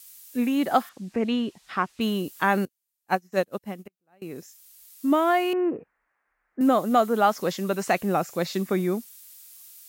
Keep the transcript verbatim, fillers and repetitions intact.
lead a f- very happy and, as I said, authentic lives. My, no, not the last question, but the second last question for you.